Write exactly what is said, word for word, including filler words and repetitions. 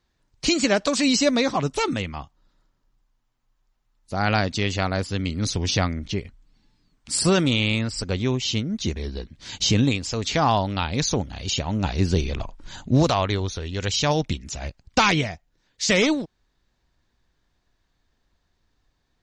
听起来都是一些美好的赞美嘛。再来，接下来是命数详解。此命是个有心计的人，心灵手巧，爱说爱笑，爱热闹。五到六岁有点小病在。大爷，谁五？